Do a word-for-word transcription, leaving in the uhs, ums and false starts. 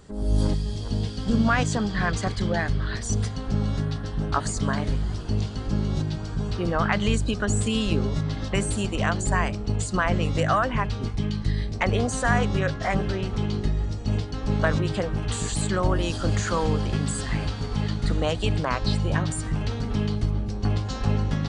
You might sometimes have to wear a mask of smiling. You know, at least people see you. They see the outside, smiling. They're all happy. And inside, we're angry. But we can slowly control the inside to make it match the outside.